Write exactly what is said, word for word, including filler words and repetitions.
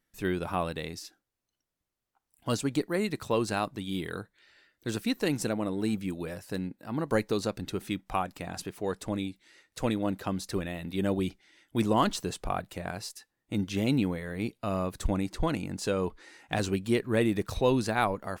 through the holidays. Well, as we get ready to close out the year, there's a few things that I want to leave you with, and I'm going to break those up into a few podcasts before twenty twenty-one comes to an end. You know, we, we launched this podcast in January of twenty twenty, and so as we get ready to close out our